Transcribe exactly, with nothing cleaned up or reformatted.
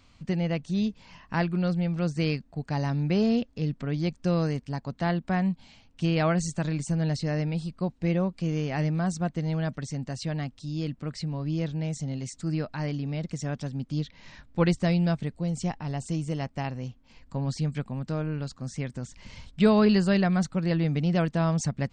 tener aquí a algunos miembros de Cucalambé, el proyecto de Tlacotalpan, que ahora se está realizando en la Ciudad de México, pero que además va a tener una presentación aquí el próximo viernes en el estudio Adelimer, que se va a transmitir por esta misma frecuencia a las seis de la tarde, como siempre, como todos los conciertos. Yo hoy les doy la más cordial bienvenida. Ahorita vamos a platicar